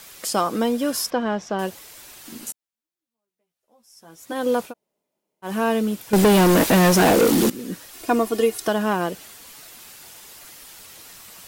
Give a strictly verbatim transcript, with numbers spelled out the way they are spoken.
Så, men just det här så här, snälla, här är mitt problem, så här, kan man få dryfta det här?